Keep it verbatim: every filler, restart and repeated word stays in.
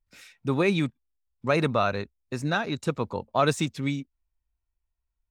the way you write about it is not your typical Odyssey three